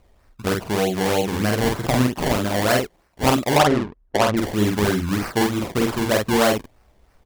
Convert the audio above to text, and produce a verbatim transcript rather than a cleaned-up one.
very cool world of medical. It's only cool, you know, right? Well, a lot of you, obviously, very useful use cases, I feel like.